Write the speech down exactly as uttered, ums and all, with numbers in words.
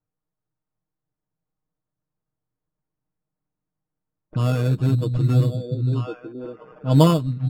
Ha, evet evet hatırlıyorum. Ama